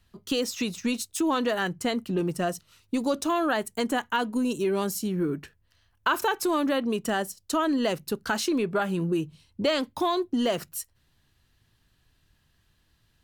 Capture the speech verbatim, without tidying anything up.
K Street reach two hundred ten kilometers, you go turn right enter Aguiyi Ironsi Road. After two hundred meters, turn left to Kashim Ibrahim Way, then come left